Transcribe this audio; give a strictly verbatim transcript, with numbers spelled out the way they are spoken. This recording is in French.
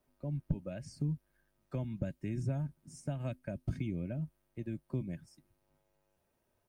Campobasso, Gambattesa, Saracapriola et de Commercy.